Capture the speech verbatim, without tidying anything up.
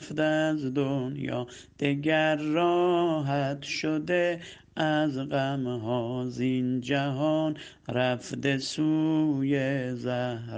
از دنیا دگر راحت شده، از غم ها زین جهان رفته سوی زهرا.